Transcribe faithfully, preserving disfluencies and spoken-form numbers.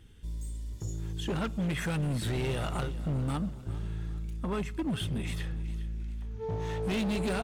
Sie halten mich für einen sehr alten Mann, aber ich bin es nicht. Wenige